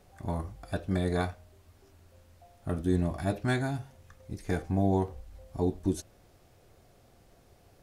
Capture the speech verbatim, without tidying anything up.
or Atmega, Arduino Atmega. It have more outputs.